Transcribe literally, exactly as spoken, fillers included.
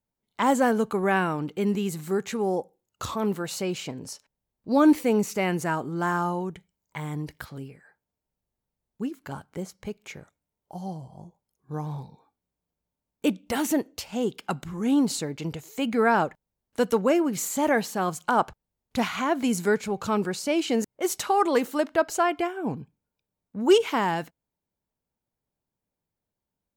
As I look around in these virtual conversations, one thing stands out loud and clear. We've got this picture all wrong. It doesn't take a brain surgeon to figure out that the way we've set ourselves up to have these virtual conversations is totally flipped upside down. We have